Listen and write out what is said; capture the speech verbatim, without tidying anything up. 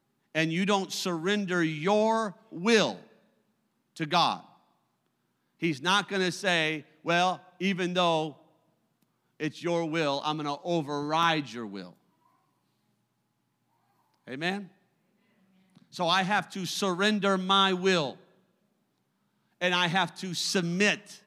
and you don't surrender your will to God, he's not going to say, well, even though it's your will, I'm going to override your will. Amen? So I have to surrender my will, and I have to submit